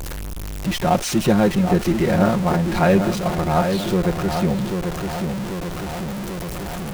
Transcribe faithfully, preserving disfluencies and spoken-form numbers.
Die Staatssicherheit in der D D R war ein Teil des Apparats zur Repression.